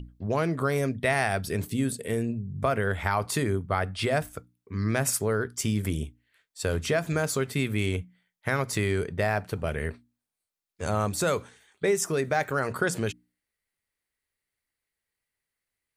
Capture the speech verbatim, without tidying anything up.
One gram dabs infused in butter how to by Jeff Messler T V. So Jeff Messler T V, how to dab to butter. Um, so basically back around Christmas,